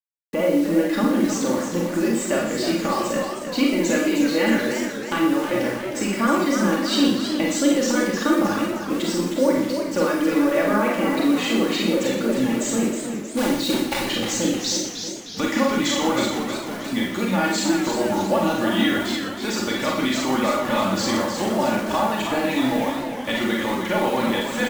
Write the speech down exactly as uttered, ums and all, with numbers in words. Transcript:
Betty from the company store, the good stuff as she calls it. She thinks I'm being generous. I know better. See, college is not cheap, and sleep is hard to come by, which is important, so I'm doing whatever I can to ensure she gets a good night's sleep, when she actually sleeps. The company store has been providing a good night's sleep for over one hundred years. Visit the company store dot com to see our full line of college bedding and more. Enter the code PILLOW and get fifty